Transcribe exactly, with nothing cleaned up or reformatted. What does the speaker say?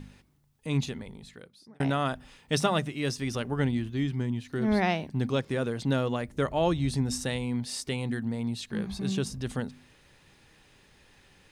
ancient manuscripts. Right. They're not, it's not like the E S V is like, we're going to use these manuscripts, right. neglect the others. No, like they're all using the same standard manuscripts. Mm-hmm. It's just a different.